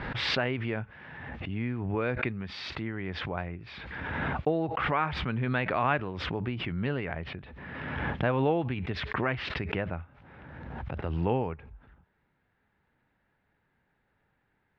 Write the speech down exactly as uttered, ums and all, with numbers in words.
Saviour, you work in mysterious ways. All craftsmen who make idols will be humiliated. They will all be disgraced together. But the Lord